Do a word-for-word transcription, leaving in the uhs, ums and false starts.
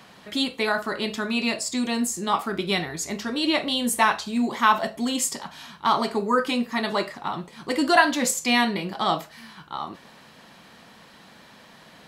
Repeat, they are for intermediate students, not for beginners. Intermediate means that you have at least uh, like a working kind of like, um, like a good understanding of um,